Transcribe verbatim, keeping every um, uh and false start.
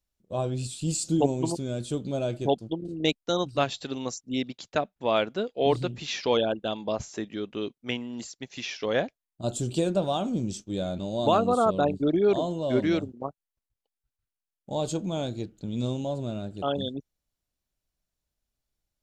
Abi hiç, hiç duymamıştım ya. Çok merak ettim. Toplumun McDonald'laştırılması diye bir kitap vardı. Orada Fish Royale'den bahsediyordu. Menünün ismi Fish Royale. Ha, Türkiye'de de var mıymış bu yani? O Var anlamda var abi, ben sordum. görüyorum. Allah Allah. Görüyorum bak. Oha, çok merak ettim. İnanılmaz merak ettim. Aynen.